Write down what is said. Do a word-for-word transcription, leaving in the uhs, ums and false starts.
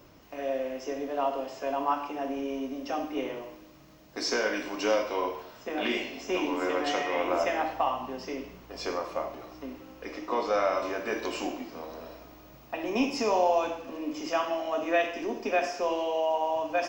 eh, si è rivelato essere la macchina di, di Giampiero. Che si era rifugiato insieme, lì, sì, dopo aver lasciato la insieme a Fabio, sì. Insieme a Fabio? Sì. E che cosa vi ha detto subito? All'inizio ci siamo diretti tutti verso, verso